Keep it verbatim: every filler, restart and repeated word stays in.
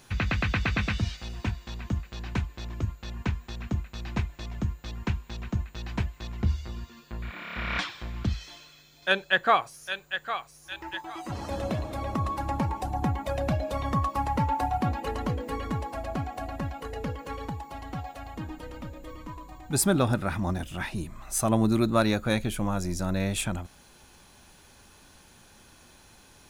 En Ekas, en Ekas, en Ekas. بسم الله الرحمن الرحیم. سلام و درود بر یکایک شما عزیزان شنونده.